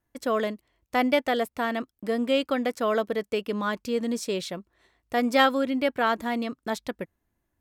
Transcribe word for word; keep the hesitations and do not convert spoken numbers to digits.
ചോളൻ തന്റെ തലസ്ഥാനം ഗംഗൈകൊണ്ട ചോളപുരത്തേക്ക് മാറ്റിയതിനുശേഷം തഞ്ചാവൂരിന്റെ പ്രാധാന്യം നഷ്ടപ്പെട്ടു.